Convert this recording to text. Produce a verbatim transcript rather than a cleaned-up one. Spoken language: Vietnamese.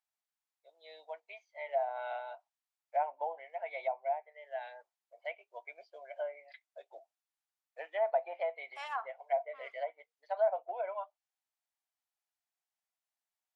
giống như One Piece hay là Dragon Ball thì nó hơi dài dòng ra, cho nên là mình thấy cái bộ Kimetsu nó hơi hơi cục. Nếu bà chơi thêm thì, thì, thì không ra xem để thấy sắp tới phần cuối rồi đúng không?